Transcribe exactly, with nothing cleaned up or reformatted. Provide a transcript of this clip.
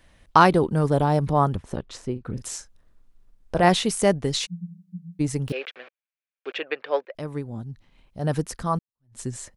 I don't know that I am fond of such secrets. But as she said this, she's engagement, which had been told to everyone, and of its consequences.